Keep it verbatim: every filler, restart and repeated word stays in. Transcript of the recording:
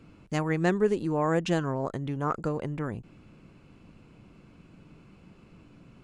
Now remember that you are a general and do not go and drink.